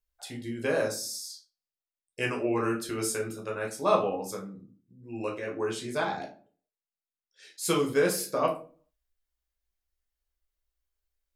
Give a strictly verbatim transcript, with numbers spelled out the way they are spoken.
to do this in order to ascend to the next levels, and look at where she's at. So this stuff